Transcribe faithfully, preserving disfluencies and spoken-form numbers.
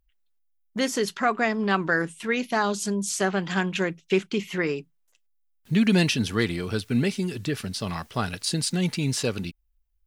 This is program number three thousand seven hundred fifty-three. New Dimensions Radio has been making a difference on our planet since nineteen seventy.